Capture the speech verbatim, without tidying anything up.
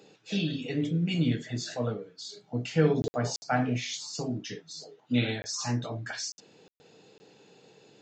He and many of his followers were killed by Spanish soldiers near Sant Augustine.